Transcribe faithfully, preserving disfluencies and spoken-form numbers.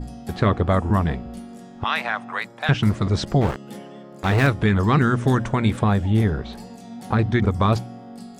To talk about running. I have great passion for the sport. I have been a runner for twenty-five years. I do the bus,